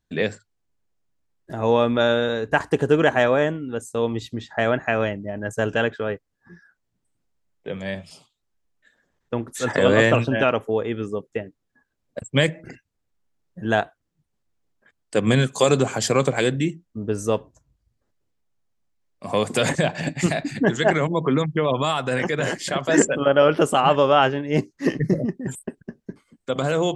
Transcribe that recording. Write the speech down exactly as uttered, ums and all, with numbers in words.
الاخر. هو ما تحت كاتيجوري حيوان، بس هو مش مش حيوان حيوان يعني، أنا سهلتها لك شويه. تمام. انت ممكن مش تسال سؤال اكتر حيوان. عشان تعرف هو ايه بالظبط يعني. اسماك. لا. طب من القارد والحشرات والحاجات دي؟ بالظبط. هو طب الفكره هم كلهم شبه بعض، انا كده مش عارف اسال. ما انا قلت صعبه بقى عشان ايه. طب هل هو